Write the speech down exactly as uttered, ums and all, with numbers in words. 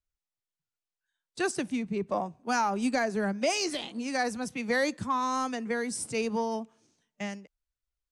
Just a few people. Wow, you guys are amazing. You guys must be very calm and very stable. And